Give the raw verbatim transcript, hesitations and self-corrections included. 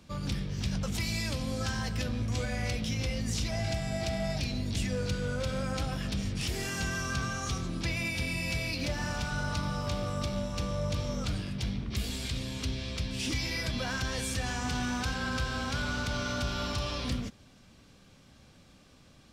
I feel like I'm breaking danger. Count me out. Hear my sound.